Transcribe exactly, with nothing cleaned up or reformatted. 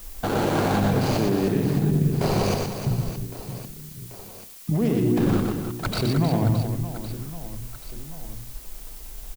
Oui, absolument.